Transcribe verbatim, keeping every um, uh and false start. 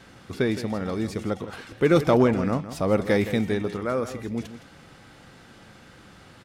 Ustedes dicen, bueno, la audiencia flaco. Pero está bueno, ¿no? Saber que hay gente del otro lado, así que mucho...